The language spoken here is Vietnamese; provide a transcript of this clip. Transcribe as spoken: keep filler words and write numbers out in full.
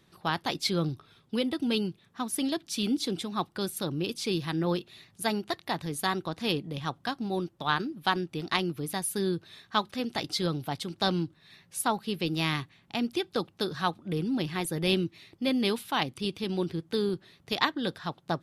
khóa tại trường, Nguyễn Đức Minh, học sinh lớp chín trường Trung học cơ sở Mễ Trì, Hà Nội, dành tất cả thời gian có thể để học các môn toán, văn, tiếng Anh với gia sư, học thêm tại trường và trung tâm. Sau khi về nhà, em tiếp tục tự học đến mười hai giờ đêm, nên nếu phải thi thêm môn thứ tư thì áp lực học tập